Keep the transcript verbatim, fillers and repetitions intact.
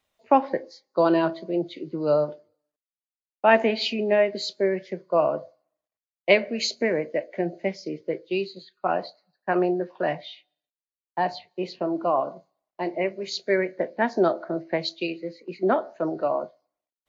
prophets gone out into the world. By this you know the Spirit of God. Every spirit that confesses that Jesus Christ has come in the flesh as is from God, and every spirit that does not confess Jesus is not from God.